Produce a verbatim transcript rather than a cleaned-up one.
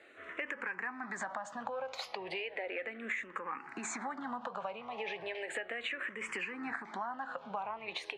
Это программа «Безопасный город», в студии Дарья Данющенкова. И сегодня мы поговорим о ежедневных задачах, достижениях и планах Барановичских